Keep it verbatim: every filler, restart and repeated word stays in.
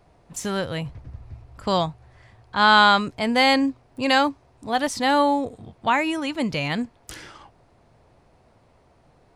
Absolutely. Cool. Um, and then, you know, let us know, why are you leaving, Dan?